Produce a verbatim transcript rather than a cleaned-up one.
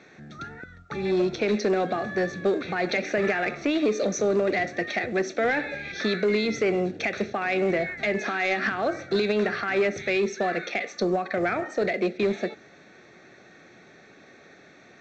We came to know about this book by Jackson Galaxy. He's also known as the Cat Whisperer. He believes in catifying the entire house, leaving the higher space for the cats to walk around so that they feel secure.